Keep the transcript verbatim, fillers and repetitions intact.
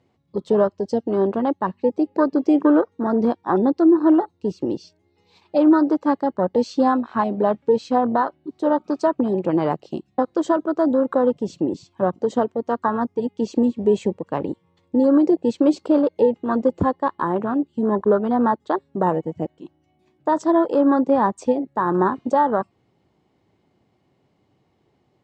উচ্চ রক্তচাপ নিয়ন্ত্রণে প্রাকৃতিক পদ্ধতিগুলোর মধ্যে অন্যতম হলো কিশমিশ। এর মধ্যে থাকা পটাশিয়াম হাই ব্লাড প্রেশার বা উচ্চ রক্তচাপ নিয়ন্ত্রণে রাখে। রক্ত স্বল্পতা দূর করে কিশমিশ। রক্ত স্বল্পতা কমাতে কিশমিশ বেশ উপকারী। নিয়মিত কিশমিশ খেলে এর মধ্যে থাকা আয়রন হিমোগ্লোবিনের মাত্রা বাড়াতে থাকে। তাছাড়াও এর মধ্যে আছে তামা, যা রক্ত